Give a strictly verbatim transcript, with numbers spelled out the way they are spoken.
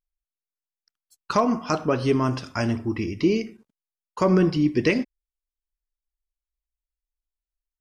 Kaum hat mal jemand eine gute Idee, kommen die Bedenken